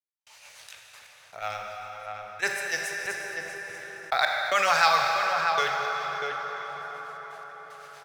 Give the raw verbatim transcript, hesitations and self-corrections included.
Uh, it's, it's, it's, it's, I don't know how, I don't know how good, good